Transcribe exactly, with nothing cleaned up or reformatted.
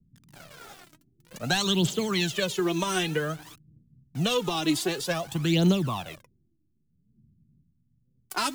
That little story is just a reminder, nobody sets out to be a nobody.